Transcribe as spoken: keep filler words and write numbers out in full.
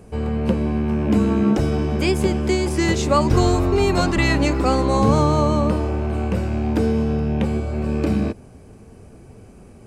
Десять тысяч волков мимо древних холмов.